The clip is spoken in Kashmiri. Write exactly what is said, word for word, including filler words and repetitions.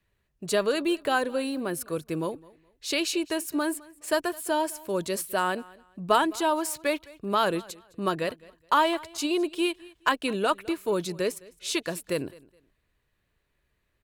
جوٲبی کاروٲیی منٛز کوٚر تِمَو شیشیتس منٛز ستتھ ساس فوجس سان بانچاوس پٮ۪ٹھ مارٕچ مگر آیکھ چیٖنہٕ کہِ اکہِ لۄکٹہِ فوجہِ دٔسۍ شکست دِنہٕ۔